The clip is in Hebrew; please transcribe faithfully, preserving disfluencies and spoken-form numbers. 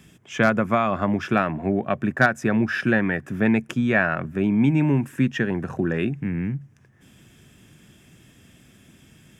שהדבר המושלם הוא אפליקציה מושלמת ונקייה ועם מינימום פיצ'רים וכולי, mm-hmm.